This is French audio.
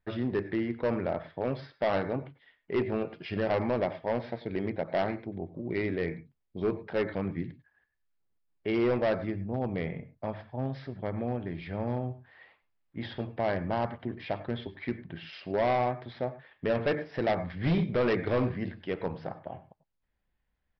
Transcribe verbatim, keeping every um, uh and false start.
Imagine des pays comme la France, par exemple, et vont généralement la France, ça se limite à Paris pour beaucoup et les autres très grandes villes. Et on va dire non, mais en France, vraiment, les gens, ils sont pas aimables, tout- chacun s'occupe de soi, tout ça. Mais en fait, c'est la vie dans les grandes villes qui est comme ça, parfois.